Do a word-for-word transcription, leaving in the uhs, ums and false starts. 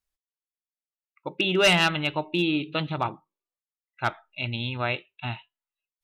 copy ด้วยฮะมันจะ copy ต้นฉบับครับอันนี้ไว้อ่ะ